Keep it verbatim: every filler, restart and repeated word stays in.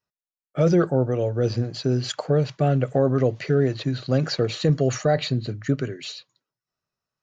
Other orbital resonances correspond to orbital periods whose lengths are simple fractions of Jupiter's.